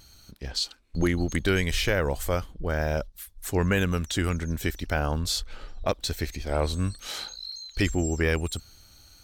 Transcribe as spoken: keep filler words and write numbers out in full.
Yes. We will be doing a share offer where for a minimum two hundred and fifty pounds up to fifty thousand, people will be able to